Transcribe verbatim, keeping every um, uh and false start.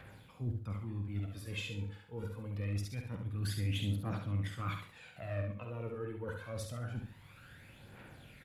hope that we will be in a position over the coming days to get that negotiations back on track. Um, a lot of early work has started.